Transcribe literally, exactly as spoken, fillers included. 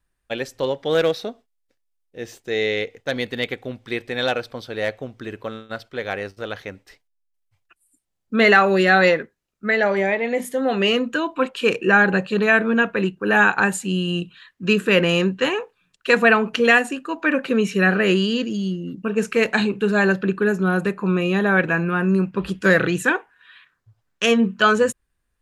Él es todopoderoso. Este, también tiene que cumplir, tiene la responsabilidad de cumplir con las plegarias de la gente. Me la voy a ver, me la voy a ver en este momento porque la verdad quería darme una película así diferente, que fuera un clásico, pero que me hiciera reír y porque es que, ay, tú sabes, las películas nuevas de comedia, la verdad, no dan ni un poquito de risa. Entonces,